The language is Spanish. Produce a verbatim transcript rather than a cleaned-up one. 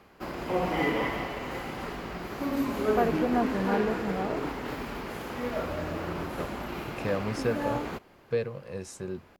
Parque Nacional de Sonora. Queda muy cerca, pero es el